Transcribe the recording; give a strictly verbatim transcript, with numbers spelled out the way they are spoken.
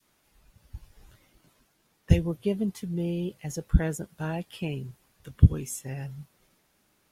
"They were given to me as a present by a king," the boy said.